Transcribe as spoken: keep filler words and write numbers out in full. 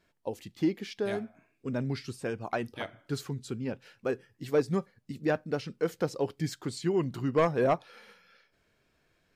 auf die Theke stellen ja. und dann musst du es selber einpacken. Ja. Das funktioniert. Weil ich weiß nur, ich, wir hatten da schon öfters auch Diskussionen drüber, ja.